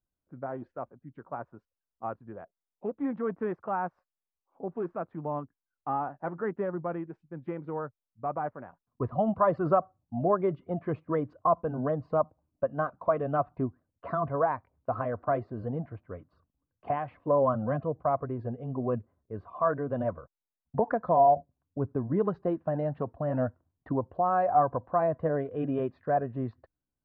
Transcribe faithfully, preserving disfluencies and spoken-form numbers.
to value stuff in future classes uh, to do that. Hope you enjoyed today's class. Hopefully it's not too long. Uh, have a great day, everybody. This has been James Orr. Bye-bye for now. With home prices up, mortgage interest rates up, and rents up, but not quite enough to counteract the higher prices and interest rates, cash flow on rental properties in Inglewood is harder than ever. Book a call with the Real Estate Financial Planner to apply our proprietary eighty-eight strategies